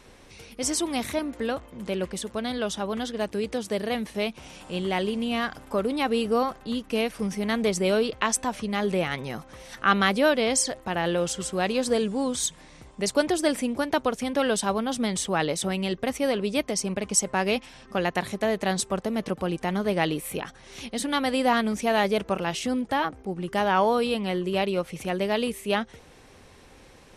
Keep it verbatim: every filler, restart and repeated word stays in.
Ese es un ejemplo de lo que suponen los abonos gratuitos de Renfe en la línea Coruña-Vigo y que funcionan desde hoy hasta final de año. A mayores, para los usuarios del bus, descuentos del cincuenta por ciento en los abonos mensuales o en el precio del billete siempre que se pague con la tarjeta de transporte metropolitano de Galicia. Es una medida anunciada ayer por la Xunta, publicada hoy en el Diario Oficial de Galicia,